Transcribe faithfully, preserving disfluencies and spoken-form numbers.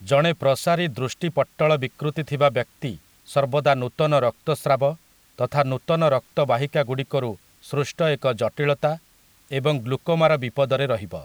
ଜଣେ ପ୍ରସାରୀ ଦୃଷ୍ଟିପଟ୍ଟଳ ବିକୃତି ଥିବା ବ୍ୟକ୍ତି ସର୍ବଦା ନୂତନ ରକ୍ତସ୍ରାବ ତଥା ନୂତନ ରକ୍ତବାହିକାଗୁଡ଼ିକରୁ ସୃଷ୍ଟ ଏକ ଜଟିଳତା ଏବଂ ଗ୍ଲୁକୋମାର ବିପଦରେ ରହିବ ।